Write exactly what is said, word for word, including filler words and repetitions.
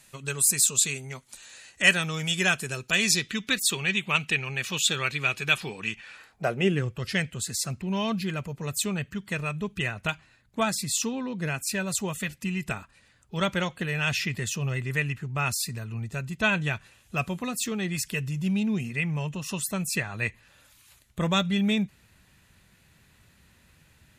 dello stesso segno. Erano emigrate dal paese più persone di quante non ne fossero arrivate da fuori. Dal milleottocentosessantuno a oggi la popolazione è più che raddoppiata, quasi solo grazie alla sua fertilità. Ora però che le nascite sono ai livelli più bassi dall'Unità d'Italia, la popolazione rischia di diminuire in modo sostanziale. Probabilmente